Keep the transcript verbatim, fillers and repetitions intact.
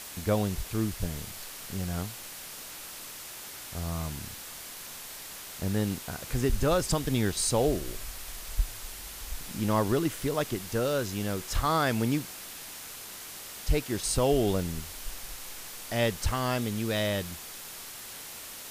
going through things, you know. Um, and then, because uh, it does something to your soul. You know, I really feel like it does, you know, time, when you take your soul and add time and you add